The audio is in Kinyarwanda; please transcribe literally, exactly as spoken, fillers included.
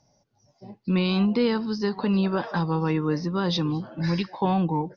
Mende yavuze ko niba aba bayobozi baje muri Congo